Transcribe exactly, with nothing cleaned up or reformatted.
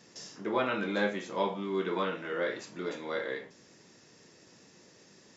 the one on the left is all blue, the one on the right is blue and white, right?